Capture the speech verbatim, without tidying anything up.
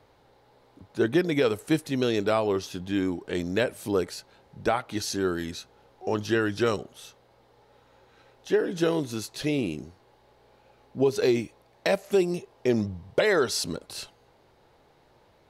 they're getting together fifty million dollars to do a Netflix docuseries on Jerry Jones. Jerry Jones's team was a effing embarrassment.